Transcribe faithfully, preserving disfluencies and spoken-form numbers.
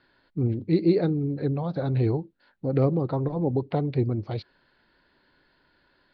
Ừ, ý ý anh em nói thì anh hiểu, mà đỡ mà con nói một bức tranh thì mình phải